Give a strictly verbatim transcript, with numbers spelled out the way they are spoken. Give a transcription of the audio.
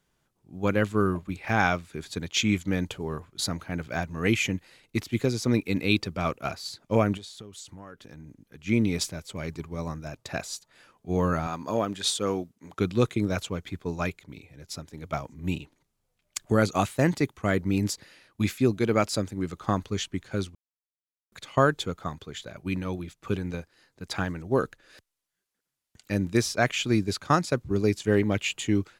whatever we have, if it's an achievement or some kind of admiration, it's because of something innate about us. Oh, I'm just so smart and a genius. That's why I did well on that test. Or, um, oh, I'm just so good looking. That's why people like me. And it's something about me. Whereas authentic pride means we feel good about something we've accomplished because we worked hard to accomplish that. We know we've put in the, the time and work. And this actually, this concept relates very much to